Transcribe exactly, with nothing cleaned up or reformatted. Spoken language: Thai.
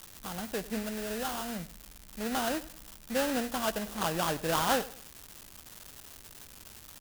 อ่านหนังสือพิมพ์มันมีหรือยังรู้ไหมเรื่องนั้นกลายเป็นข่าวใหญ่ไปแล้ว